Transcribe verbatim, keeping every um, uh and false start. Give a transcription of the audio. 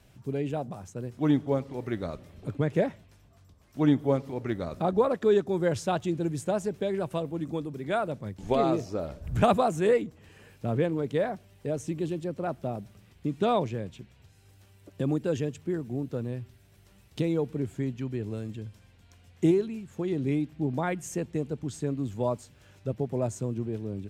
Por aí já basta, né? Por enquanto, obrigado. Como é que é? Por enquanto, obrigado. Agora que eu ia conversar, te entrevistar, você pega e já fala por enquanto, obrigado, rapaz. Que Vaza. Que é? Já vazei. Tá vendo como é que é? É assim que a gente é tratado. Então, gente, é muita gente pergunta, né? Quem é o prefeito de Uberlândia? Ele foi eleito por mais de setenta por cento dos votos da população de Uberlândia.